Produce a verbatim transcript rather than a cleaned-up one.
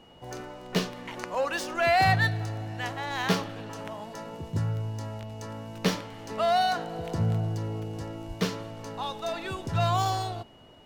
Oh, this red now belongs. Oh, although you gone.